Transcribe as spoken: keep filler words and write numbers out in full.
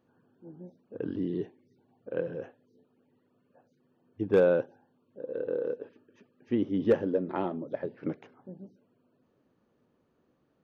إذا فيه جهلا عام ولا حاجة نكرة.